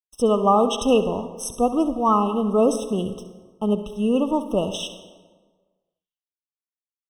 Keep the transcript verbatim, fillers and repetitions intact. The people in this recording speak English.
stood a large table spread with wine and roast meat and a beautiful fish.